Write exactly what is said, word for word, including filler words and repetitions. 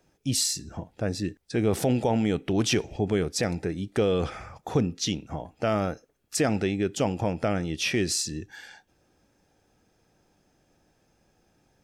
一时，但是这个风光没有多久，会不会有这样的一个困境？当然这样的一个状况当然也确实